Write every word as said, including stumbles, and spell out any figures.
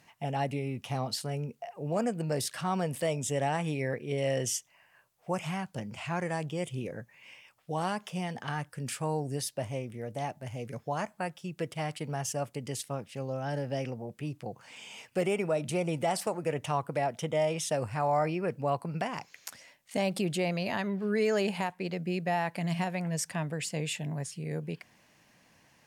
and I do counseling, one of the most common things that I hear is, what happened? How did I get here? Why can't I control this behavior, that behavior? Why do I keep attaching myself to dysfunctional or unavailable people? But anyway, Jenny, that's what we're going to talk about today. So how are you, and welcome back. Thank you, Jamie. I'm really happy to be back and having this conversation with you.